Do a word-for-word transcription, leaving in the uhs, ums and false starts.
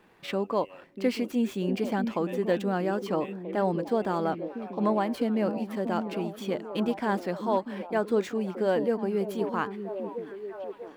收购，这是进行这项投资的重要要求，但我们做到了。我们完全没有预测到这一切。Indica 随后要做出一个六个月计划。